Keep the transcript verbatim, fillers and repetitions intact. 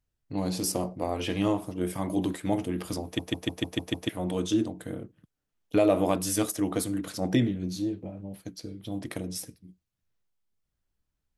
Ouais, c'est ça. Bah, j'ai rien. Enfin, je devais faire un gros document que je dois lui présenter t- t- t- t- t- t- vendredi. Donc euh, là, l'avoir à dix heures, c'était l'occasion de lui présenter. Mais il me dit, bah, non, en fait, euh, viens, on décale à dix-sept heures.